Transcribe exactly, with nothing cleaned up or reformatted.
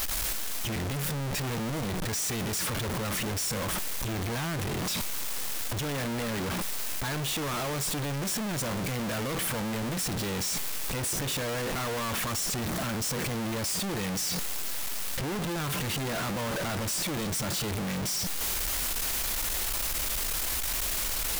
You definitely need to see this photograph yourself. You'd love it. Joy and Mary, I am sure our student listeners have gained a lot from your messages, especially our first and second year students. We would love to hear about other students' achievements.